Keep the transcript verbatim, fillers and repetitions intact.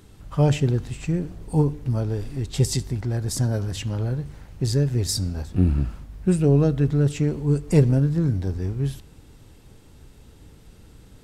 Xahiş elədik ki, o deməli, keçidlikləri, sənədləşmələri bizə versinlər. Hı -hı. Düzdür, onlar dedilər ki, o erməni dilindədir. Biz